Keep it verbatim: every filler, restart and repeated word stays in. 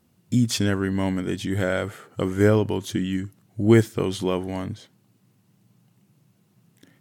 each and every moment that you have available to you with those loved ones.